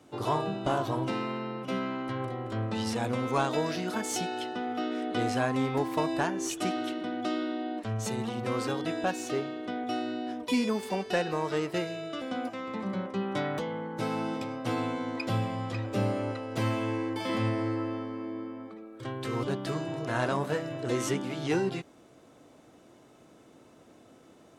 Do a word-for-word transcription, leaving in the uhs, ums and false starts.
Grands-parents, puis allons voir au Jurassique les animaux fantastiques, ces dinosaures du passé qui nous font tellement rêver. Tourne, tourne à l'envers les aiguilles du